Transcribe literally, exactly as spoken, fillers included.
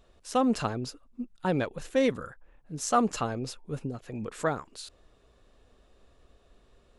Sometimes I met with favor, and sometimes with nothing but frowns.